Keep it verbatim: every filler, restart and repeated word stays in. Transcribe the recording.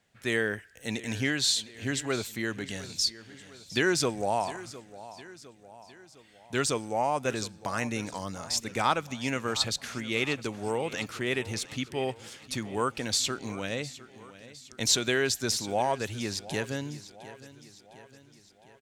there, and, and here's here's where the fear begins. There is a law. There's a law that is binding on us. The God of the universe has created the world and created his people to work in a certain way. And so there is this law that he has given